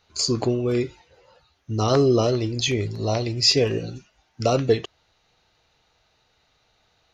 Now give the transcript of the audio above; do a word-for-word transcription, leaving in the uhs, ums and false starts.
字公威，南兰陵郡兰陵县人，南北